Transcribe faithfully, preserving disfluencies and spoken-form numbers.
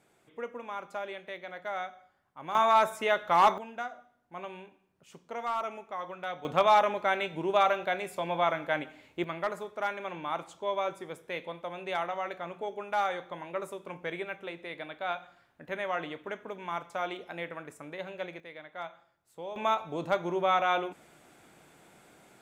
ఎప్పుడెప్పుడు మార్చాలి అంటే కనుక అమావాస్య కాకుండా మనం శుక్రవారము కాకుండా బుధవారము కానీ గురువారం కానీ సోమవారం కానీ ఈ మంగళసూత్రాన్ని మనం మార్చుకోవాల్సి వస్తే కొంతమంది ఆడవాళ్ళకి అనుకోకుండా ఆ యొక్క మంగళసూత్రం పెరిగినట్లయితే కనుక వెంటనే వాళ్ళు ఎప్పుడెప్పుడు మార్చాలి అనేటువంటి సందేహం కలిగితే కనుక సోమ బుధ గురువారాలు